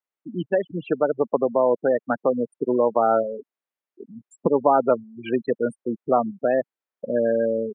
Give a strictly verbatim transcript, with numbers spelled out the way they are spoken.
I też mi się bardzo podobało to, jak na koniec królowa wprowadza w życie ten swój plan B,